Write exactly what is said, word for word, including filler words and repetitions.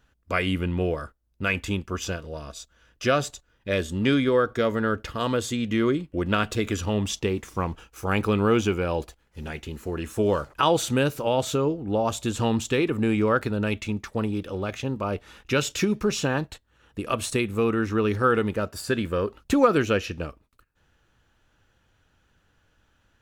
by even more, nineteen percent loss. Just as New York Governor Thomas E. Dewey would not take his home state from Franklin Roosevelt in nineteen forty-four. Al Smith also lost his home state of New York in the nineteen twenty-eight election by just two percent. The upstate voters really hurt him. He got the city vote. Two others I should note.